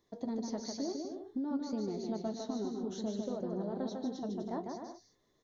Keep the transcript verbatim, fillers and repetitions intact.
La transacció no eximeix la persona posseïdora de les responsabilitats